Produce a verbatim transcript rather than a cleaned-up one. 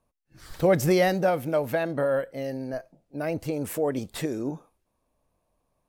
Towards the end of November in nineteen forty-two,